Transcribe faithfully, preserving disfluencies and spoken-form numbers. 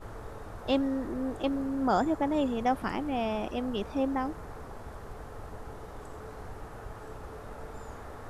Em em mở theo cái này thì đâu phải là em nghĩ thêm đâu.